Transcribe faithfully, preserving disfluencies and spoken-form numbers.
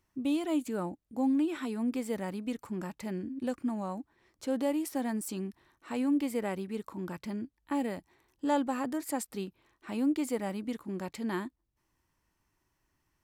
बे रायजोआव गंनै हायुं गेजेरारि बिरखं गाथोन, लखनऊआव चौधारि चरण सिं हायुं गेजेरारि बिरखं गाथोन आरो लाल बाहादुर शास्त्रि हायुं गेजेरारि बिरखं गाथोनआ